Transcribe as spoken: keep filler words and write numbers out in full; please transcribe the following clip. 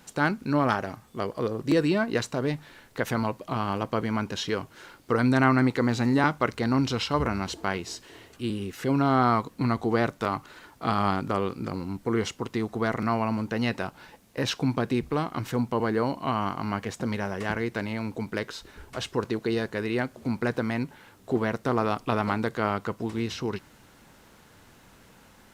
Estan no a l'ara, el dia a dia ja està bé que fem el, uh, la pavimentació, però hem d'anar una mica més enllà perquè no ens sobren espais i fer una, una coberta uh, del, d'un poliesportiu cobert nou a la muntanyeta és compatible amb fer un pavelló uh, amb aquesta mirada llarga i tenir un complex esportiu que ja quedaria completament coberta la, de, la demanda que, que pugui sorgir.